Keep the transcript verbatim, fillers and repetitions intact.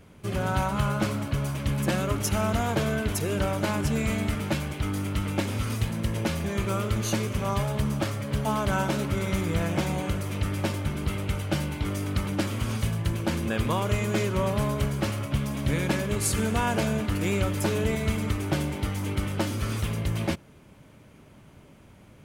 때로 터널을 들어가지 그것이 더 바라기에 내 머리 위로 흐르는 수많은 기억들이